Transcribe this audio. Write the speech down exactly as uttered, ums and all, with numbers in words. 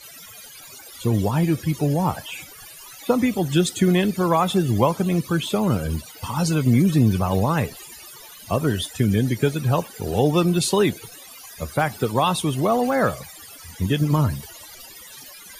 So why do people watch? Some people just tune in for Ross's welcoming persona and positive musings about life. Others tuned in because it helped lull them to sleep, a fact that Ross was well aware of and didn't mind.